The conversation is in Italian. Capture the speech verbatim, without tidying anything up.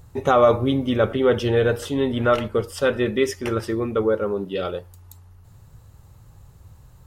Rappresentava quindi la prima generazione di navi corsarie tedesche della seconda guerra mondiale.